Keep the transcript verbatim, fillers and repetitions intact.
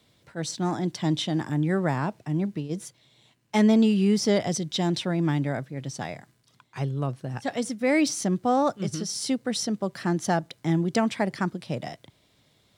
personal intention on your wrap, on your beads, and then you use it as a gentle reminder of your desire. I love that. So it's very simple. Mm-hmm. It's a super simple concept, and we don't try to complicate it.